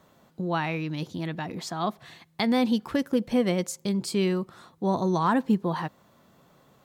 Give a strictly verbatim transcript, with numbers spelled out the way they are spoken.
why are you making it about yourself? And then he quickly pivots into, well, a lot of people have